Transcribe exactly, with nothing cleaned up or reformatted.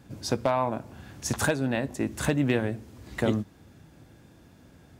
se parle. C'est très honnête et très libéré. Comme